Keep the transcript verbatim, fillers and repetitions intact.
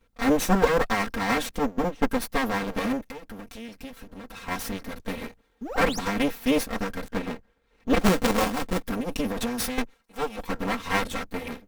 انشو اور آکاش کے دل شکستہ والدین ایک وکیل کی خدمت حاصل کرتے ہیں اور بھاری فیس ادا کرتے ہیں، لیکن گواہوں کی کمی کی وجہ سے وہ مقدمہ ہار جاتے ہیں۔